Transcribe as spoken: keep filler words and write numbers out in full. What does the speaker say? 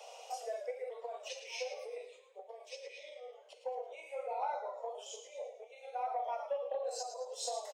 Deve ter no cantinho cheio verde. O cantinho cheio, tipo, o nível da água, quando subiu, o nível da água matou toda essa produção.